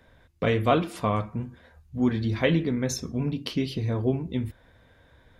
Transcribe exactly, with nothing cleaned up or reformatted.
Bei Wallfahrten wurde die Heilige Messe um die Kirche herum im